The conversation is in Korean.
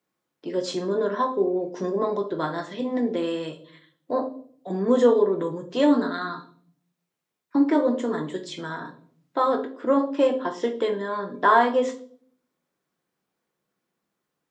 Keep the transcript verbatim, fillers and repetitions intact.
네가 질문을 하고 궁금한 것도 많아서 했는데, 어? 업무적으로 너무 뛰어나. 성격은 좀 안 좋지만. 나 그렇게 봤을 때면 나에게